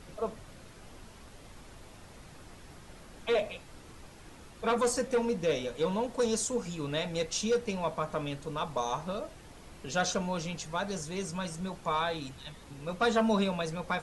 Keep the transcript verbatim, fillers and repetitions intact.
É, para você ter uma ideia, eu não conheço o Rio, né? Minha tia tem um apartamento na Barra, já chamou a gente várias vezes, mas meu pai, né? Meu pai já morreu, mas meu pai